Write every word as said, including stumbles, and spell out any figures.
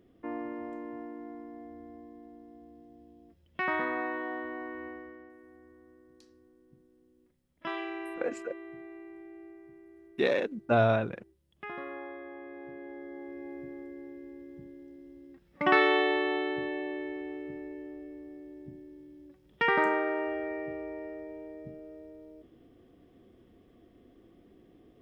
Pues, bien, dale.